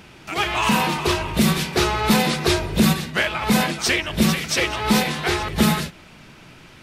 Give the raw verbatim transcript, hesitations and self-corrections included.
Vela, chino, chino.